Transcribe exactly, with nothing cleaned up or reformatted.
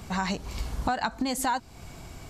रहा है और अपने साथ